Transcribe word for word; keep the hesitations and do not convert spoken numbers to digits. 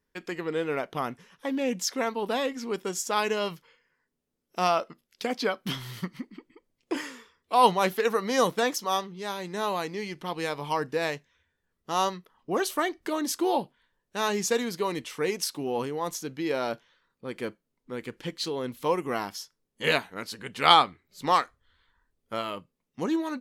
think of an internet pun. I made scrambled eggs with a side of uh, ketchup. Oh, my favorite meal. Thanks, Mom. Yeah, I know. I knew you'd probably have a hard day. Um, where's Frank going to school? Uh, he said he was going to trade school. He wants to be a, like a, like a pixel in photographs. Yeah, that's a good job. Smart. Uh, what do you want